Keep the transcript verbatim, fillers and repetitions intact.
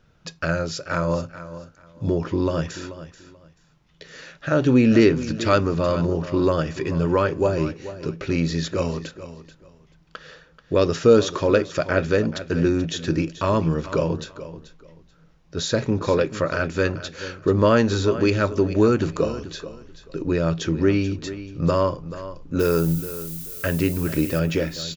as our mortal life. How do we live the time of our mortal life in the right way that pleases God? Well, the first collect for Advent alludes to the armour of God. The second collect for Advent reminds us that we have the Word of God, that we are to read, mark, learn, and inwardly digest.